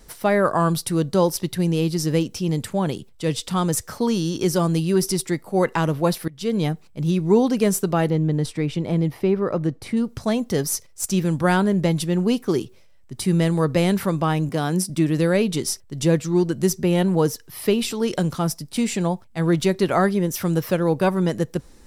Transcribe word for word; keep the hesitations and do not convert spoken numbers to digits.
firearms to adults between the ages of eighteen and twenty. Judge Thomas Klee is on the U S District Court out of West Virginia, and he ruled against the Biden administration and in favor of the two plaintiffs, Stephen Brown and Benjamin Weakley. The two men were banned from buying guns due to their ages. The judge ruled that this ban was facially unconstitutional and rejected arguments from the federal government that the